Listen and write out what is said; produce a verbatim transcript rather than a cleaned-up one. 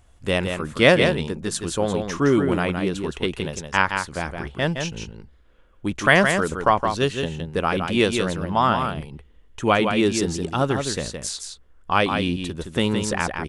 Then, forgetting that this was only true when ideas were taken as acts of apprehension, we transfer the proposition that ideas are in the mind to ideas in the other sense, that is to the things apprehended.